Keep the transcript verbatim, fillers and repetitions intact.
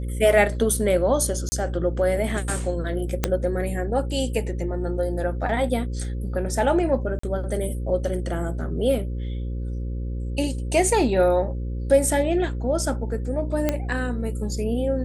cerrar tus negocios, o sea, tú lo puedes dejar con alguien que te lo esté manejando aquí, que te esté mandando dinero para allá, aunque no sea lo mismo, pero tú vas a tener otra entrada también. Y qué sé yo, pensar bien las cosas, porque tú no puedes, ah, me conseguí un